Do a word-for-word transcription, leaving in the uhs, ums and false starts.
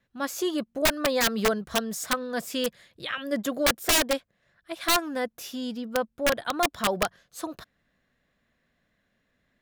ꯃꯁꯤꯒꯤ ꯄꯣꯠ ꯃꯌꯥꯝ ꯌꯣꯟꯐꯝ ꯁꯪ ꯑꯁꯤ ꯌꯥꯝꯅ ꯖꯨꯒꯣꯠ ꯆꯥꯗꯦ꯫ ꯑꯩꯍꯥꯛꯅ ꯊꯤꯔꯤꯕ ꯄꯣꯠ ꯑꯃ ꯐꯥꯎꯕ ꯁꯨꯡꯐꯪ